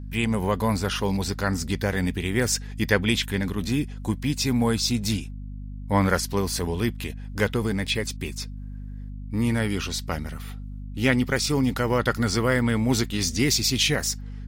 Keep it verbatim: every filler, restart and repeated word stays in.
Время в вагон зашел музыкант с гитарой наперевес и табличкой на груди «Купите мой си ди». Он расплылся в улыбке, готовый начать петь. «Ненавижу спамеров. Я не просил никого о так называемой музыке здесь и сейчас.